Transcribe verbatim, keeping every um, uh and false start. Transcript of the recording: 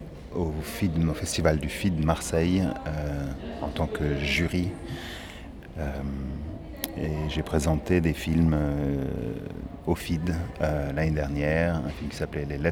au film, au Festival du Film de Marseille euh, en tant que jury. Euh, et j'ai présenté des films euh, au F I D euh, l'année dernière, un film qui s'appelait Les Lettres